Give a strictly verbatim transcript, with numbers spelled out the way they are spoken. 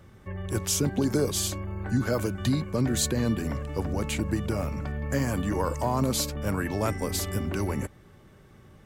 It's simply this. You have a deep understanding of what should be done, and you are honest and relentless in doing it.